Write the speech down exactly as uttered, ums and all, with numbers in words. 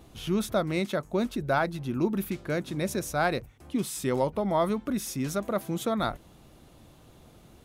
justamente a quantidade de lubrificante necessária que o seu automóvel precisa para funcionar.